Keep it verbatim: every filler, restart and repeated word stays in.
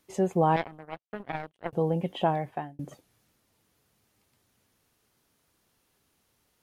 places lie on the western edge of the Lincolnshire Fens.